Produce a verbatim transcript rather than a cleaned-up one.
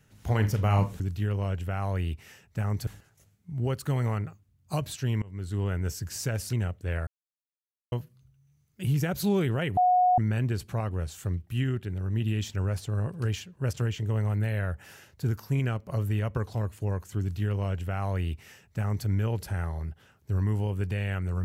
points about the Deer Lodge Valley down to what's going on upstream of Missoula and the success seen up there. He's absolutely right. Tremendous progress from Butte and the remediation and restoration, restoration going on there to the cleanup of the upper Clark Fork through the Deer Lodge Valley down to Milltown, the removal of the dam, the